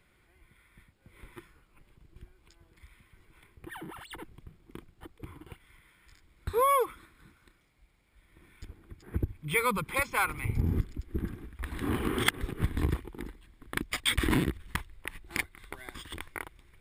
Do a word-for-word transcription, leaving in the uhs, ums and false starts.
Whew. Jiggled the piss out of me.